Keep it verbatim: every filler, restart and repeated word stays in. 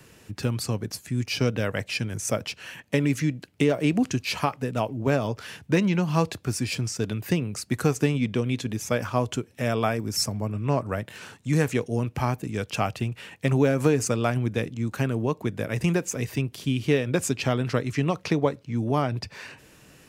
in terms of its future direction and such. And if you are able to chart that out well, then you know how to position certain things, because then you don't need to decide how to ally with someone or not, right? You have your own path that you're charting, and whoever is aligned with that, you kind of work with that. I think that's, I think, key here, and that's the challenge, right? If you're not clear what you want,